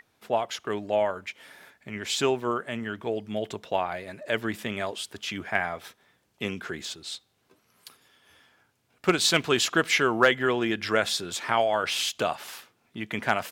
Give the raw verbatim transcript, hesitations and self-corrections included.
flocks grow large, and your silver and your gold multiply, and everything else that you have increases. Put it simply, Scripture regularly addresses how our stuff, you can kind of